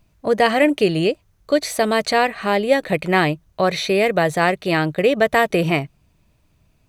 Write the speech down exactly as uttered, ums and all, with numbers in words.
उदाहरण के लिए, कुछ समाचार हालिया घटनाएँ और शेयर बाजार के आंकड़े बताते हैं।